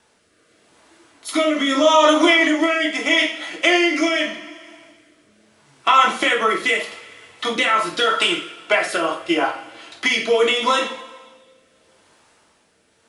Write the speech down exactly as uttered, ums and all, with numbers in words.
It's going to be a lot of wind and rain to hit England on February fifth, two thousand thirteen. Best of luck to ya, people in England.